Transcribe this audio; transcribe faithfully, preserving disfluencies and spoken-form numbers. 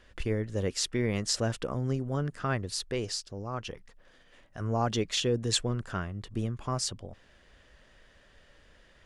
appeared that experience left only one kind of space to logic, and logic showed this one kind to be impossible.